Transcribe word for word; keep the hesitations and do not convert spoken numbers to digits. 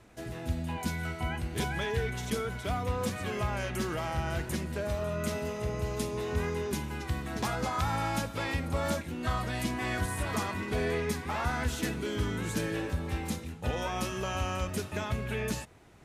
It makes your travels lighter, I can tell. My life ain't worth nothing if someday I should lose it. Oh, I love the country.